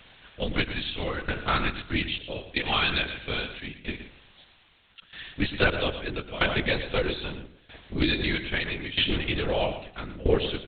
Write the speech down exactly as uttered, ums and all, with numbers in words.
of British soil and under its breach of the I N F uh, Treaty. We stepped up in the fight against terrorism with a new training mission in Iraq and more support